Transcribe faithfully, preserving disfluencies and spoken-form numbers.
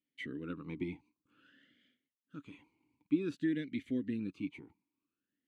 Sure, whatever it may be. Okay. Be the student before being the teacher.